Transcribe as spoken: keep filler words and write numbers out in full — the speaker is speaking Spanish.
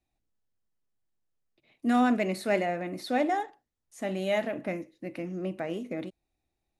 No, en Venezuela, de Venezuela salí a re- que, de que es mi país de origen.